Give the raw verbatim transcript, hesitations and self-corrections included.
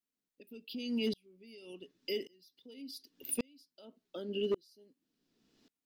If a king is revealed, it is placed face up under the center.